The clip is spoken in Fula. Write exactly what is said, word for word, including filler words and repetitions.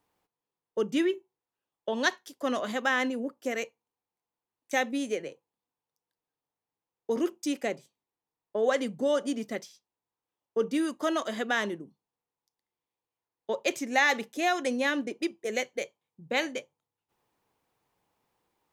o diwi o ngakki kono o heɓani wukkere cabije ɗe o rutti kadi o waɗi goo ɗiɗi tati o diwi kono o heɓani ɗum o eti laaɓi kewɗe nyamde ɓiɓɓe leɗɗe belɗe